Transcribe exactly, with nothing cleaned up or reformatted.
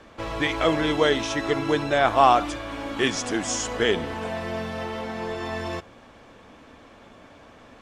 The only way she can win their heart is to spin.